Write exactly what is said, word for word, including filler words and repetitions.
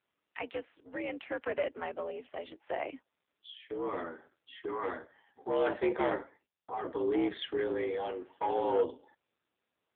I just reinterpreted my beliefs, I should say. Sure, sure. Well, I think our, our beliefs really unfold